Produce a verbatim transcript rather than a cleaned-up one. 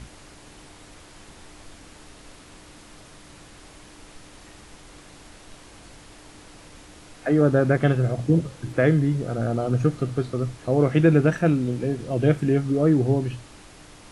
ايوه، ده ده كانت الحكومه بتستعين بيه. انا انا انا شفت القصه ده، هو الوحيد اللي دخل القضيه في الاف بي اي وهو مش